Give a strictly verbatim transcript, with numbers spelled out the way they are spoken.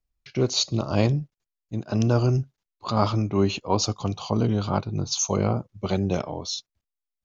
stürzten ein, in anderen brachen durch außer Kontrolle geratenes Feuer Brände aus.